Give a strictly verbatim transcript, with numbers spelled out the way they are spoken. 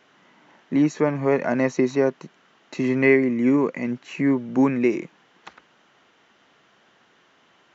Lee Seng Huat Anastasia Tjendri Liew and Chew Boon Lay